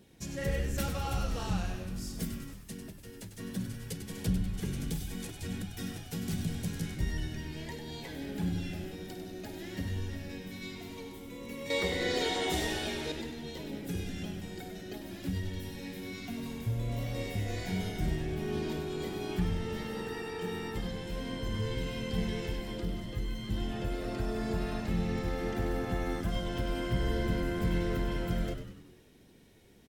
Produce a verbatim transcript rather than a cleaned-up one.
Days of our lives.